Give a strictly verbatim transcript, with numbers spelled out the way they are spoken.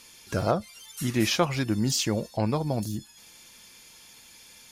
Da, il est chargé de mission en Normandie.